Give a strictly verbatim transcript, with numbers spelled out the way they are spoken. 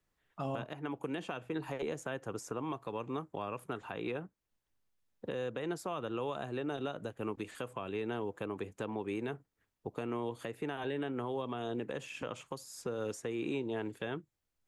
اه. فاحنا ما كناش عارفين الحقيقة ساعتها، بس لما كبرنا وعرفنا الحقيقة آه، بقينا سعداء، اللي هو اهلنا لا ده كانوا بيخافوا علينا وكانوا بيهتموا بينا وكانوا خايفين علينا ان هو ما نبقاش اشخاص آه، سيئين يعني، فاهم؟